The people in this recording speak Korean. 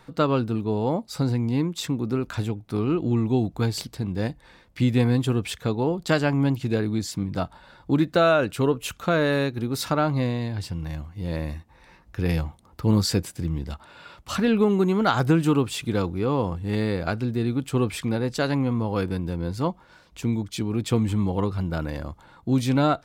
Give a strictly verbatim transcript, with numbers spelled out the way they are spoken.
꽃다발 들고 선생님, 친구들, 가족들 울고 웃고 했을 텐데 비대면 졸업식하고 짜장면 기다리고 있습니다. 우리 딸 졸업 축하해 그리고 사랑해 하셨네요. 예, 그래요. 도넛 세트 드립니다. 팔일공구 님은 아들 졸업식이라고요. 예, 아들 데리고 졸업식 날에 짜장면 먹어야 된다면서 중국집으로 점심 먹으러 간다네요. 우진아